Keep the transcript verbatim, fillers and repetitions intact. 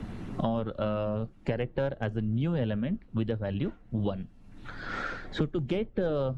or uh, character as a new element with a value one. So to get uh,